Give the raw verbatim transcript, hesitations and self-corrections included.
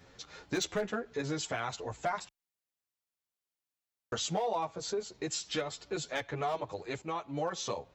This printer is as fast or faster. For small offices, it's just as economical, if not more so.